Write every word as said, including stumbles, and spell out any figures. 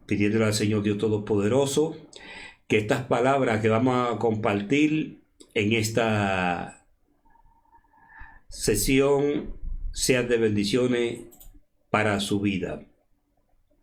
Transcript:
pidiéndole al Señor Dios Todopoderoso que estas palabras que vamos a compartir en esta sesión sean de bendiciones para su vida.